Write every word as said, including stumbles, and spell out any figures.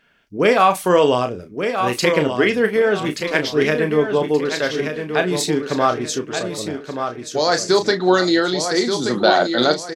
Way off for a lot of them. Way off. Are they taking a breather here as we potentially head into a global recession? How do you see the commodity super cycle? Well, I still think we're in the early stages of that. And let's